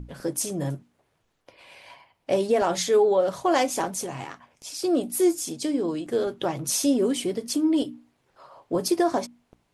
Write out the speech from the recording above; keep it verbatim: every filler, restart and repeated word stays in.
和技能。哎，叶老师，我后来想起来啊，其实你自己就有一个短期游学的经历，我记得好像